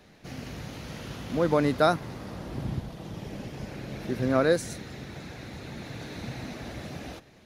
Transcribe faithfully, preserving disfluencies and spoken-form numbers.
Muy bonita. Sí, señores.